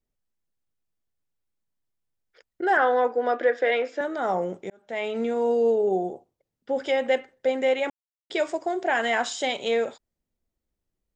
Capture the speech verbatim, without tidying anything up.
Não, alguma preferência não. Eu tenho. Porque dependeria do que eu for comprar, né? A Shein, eu